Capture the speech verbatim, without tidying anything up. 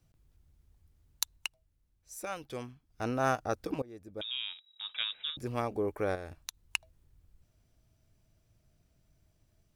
Santom ana atomo yediba di ho agorokra